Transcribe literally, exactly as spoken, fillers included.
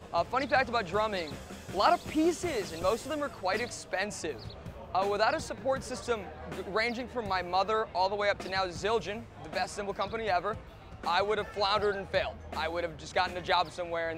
Uh, funny fact about drumming, a lot of pieces, and most of them are quite expensive. Uh, without a support system ranging from my mother all the way up to now Zildjian, the best cymbal company ever, I would have floundered and failed. I would have just gotten a job somewhere and